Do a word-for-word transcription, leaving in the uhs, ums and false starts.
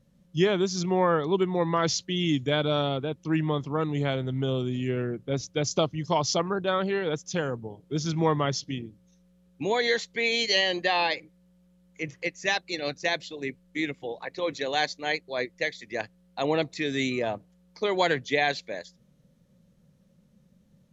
Yeah, this is more a little bit more my speed. That uh that three month run we had in the middle of the year. That's that stuff you call summer down here. That's terrible. This is more my speed. More your speed, and uh, it's it's you know it's absolutely beautiful. I told you last night. Well, I texted you. I went up to the uh, Clearwater Jazz Fest.